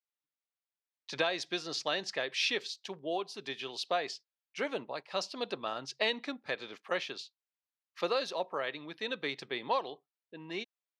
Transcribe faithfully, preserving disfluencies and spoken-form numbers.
Today's business landscape shifts towards the digital space, driven by customer demands and competitive pressures. For those operating within a B two B model, the need